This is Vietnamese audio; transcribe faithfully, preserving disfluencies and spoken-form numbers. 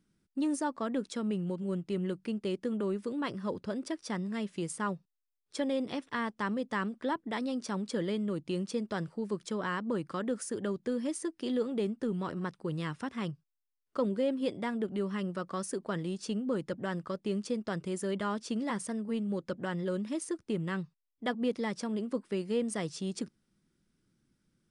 Nhưng do có được cho mình một nguồn tiềm lực kinh tế tương đối vững mạnh hậu thuẫn chắc chắn ngay phía sau. Cho nên F A tám mươi tám Club đã nhanh chóng trở lên nổi tiếng trên toàn khu vực châu Á bởi có được sự đầu tư hết sức kỹ lưỡng đến từ mọi mặt của nhà phát hành. Cổng game hiện đang được điều hành và có sự quản lý chính bởi tập đoàn có tiếng trên toàn thế giới, đó chính là Sunwin, một tập đoàn lớn hết sức tiềm năng, đặc biệt là trong lĩnh vực về game giải trí trực